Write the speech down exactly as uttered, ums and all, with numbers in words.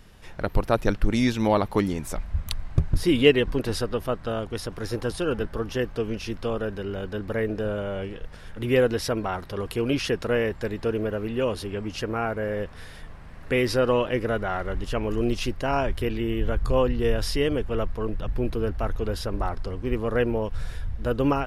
rapportati al turismo, all'accoglienza. Sì, ieri appunto è stata fatta questa presentazione del progetto vincitore del, del brand Riviera del San Bartolo, che unisce tre territori meravigliosi, Gavice Mare, Pesaro e Gradara. Diciamo l'unicità che li raccoglie assieme è quella appunto del Parco del San Bartolo. Quindi vorremmo da, doma-